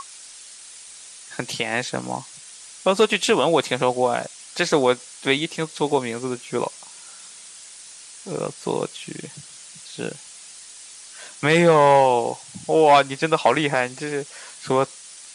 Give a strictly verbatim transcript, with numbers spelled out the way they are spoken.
很甜是吗？恶作剧之吻我听说过哎，这是我唯一听说过名字的剧了。恶作剧之没有哇，你真的好厉害！你这是说